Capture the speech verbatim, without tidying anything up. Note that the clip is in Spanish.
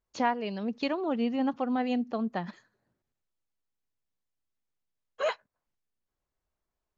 Chale, no me quiero morir de una forma bien tonta.